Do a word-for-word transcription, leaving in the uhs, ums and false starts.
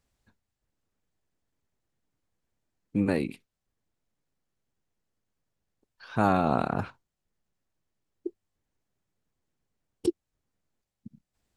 नहीं। हाँ।